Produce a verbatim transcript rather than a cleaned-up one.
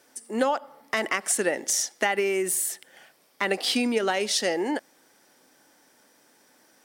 not an accident. That is an accumulation